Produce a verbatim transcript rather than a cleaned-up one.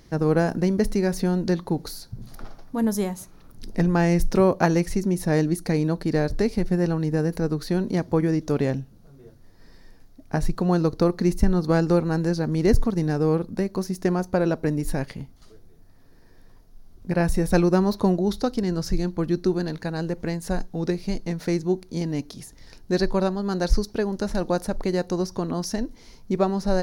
coordinadora de investigación del C U C S. Buenos días. El maestro Alexis Misael Vizcaíno Quirarte, jefe de la Unidad de Traducción y Apoyo Editorial. Así como el doctor Cristian Osvaldo Hernández Ramírez, coordinador de Ecosistemas para el Aprendizaje. Gracias. Saludamos con gusto a quienes nos siguen por YouTube en el canal de prensa U D G, en Facebook y en X. Les recordamos mandar sus preguntas al WhatsApp que ya todos conocen y vamos a dar